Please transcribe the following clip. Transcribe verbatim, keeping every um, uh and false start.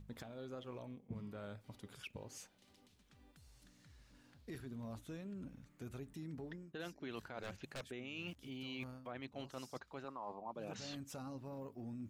Wir kennen uns auch schon lange und äh, macht wirklich Spass. Ich bin der Martin, der dritte im Bund. Tranquilo, cara. Fica bem e vai me contando qualquer coisa nova. Um abraço. Band selber und